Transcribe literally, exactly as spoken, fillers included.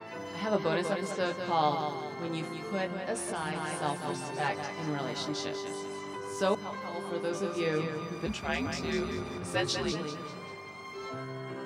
I have a bonus episode called When You Put Aside Self-Respect in Relationships. So helpful for those of you who've been trying to essentially